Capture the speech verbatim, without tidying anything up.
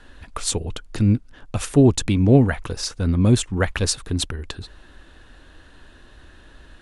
sort can afford to be more reckless than the most reckless of conspirators.